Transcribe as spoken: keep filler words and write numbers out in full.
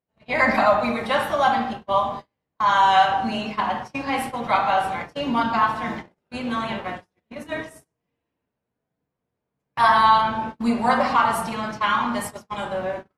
a year ago, we were just eleven people. Uh, we had two high school dropouts in our team, one bathroom, and three million registered users. Um, we were the hottest deal in town. This was one of the